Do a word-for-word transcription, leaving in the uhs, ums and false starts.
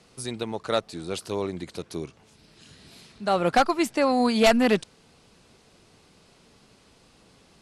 Volim demokratiju, zašto volim diktaturu? Dobro, kako biste u jednoj rečenici